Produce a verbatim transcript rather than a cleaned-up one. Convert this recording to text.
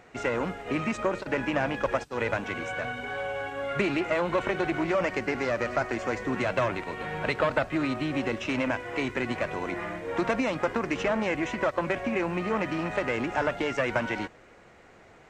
Il discorso del dinamico pastore evangelista. Billy è un goffredo di buglione che deve aver fatto i suoi studi ad Hollywood. Ricorda più i divi del cinema che i predicatori. Tuttavia in quattordici anni è riuscito a convertire un milione di infedeli alla chiesa evangelista.